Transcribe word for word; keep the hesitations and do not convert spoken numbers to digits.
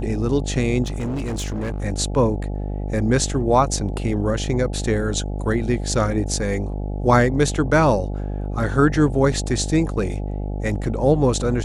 a little change in the instrument and spoke, and Mister Watson came rushing upstairs, greatly excited, saying, "Why, Mister Bell, I heard your voice distinctly, and could almost understand